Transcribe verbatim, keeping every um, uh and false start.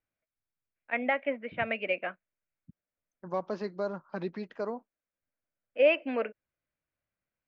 अंडा किस दिशा में गिरेगा? वापस एक बार रिपीट करो। एक मुर्गा